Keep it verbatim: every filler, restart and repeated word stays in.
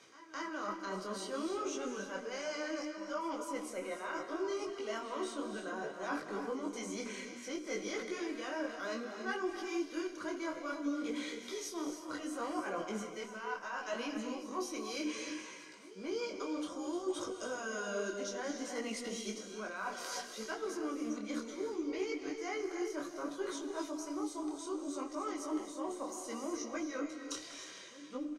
Alors, attention, je vous le rappelle, dans cette saga-là, on est clairement sur de la dark romantasy, c'est-à-dire qu'il y a un palanquet de trigger warning qui sont présents, alors n'hésitez pas à aller vous renseigner. Mais entre autres, euh, déjà des scènes explicites, voilà. J'ai pas forcément envie de vous dire tout, mais peut-être que certains trucs sont pas forcément cent pour cent consentants et cent pour cent forcément joyeux. Donc